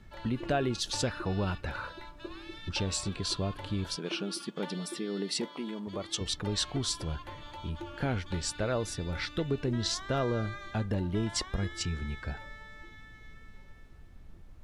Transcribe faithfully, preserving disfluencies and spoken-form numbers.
плетались в захватах. Участники схватки в совершенстве продемонстрировали все приемы борцовского искусства, и каждый старался во что бы то ни стало одолеть противника.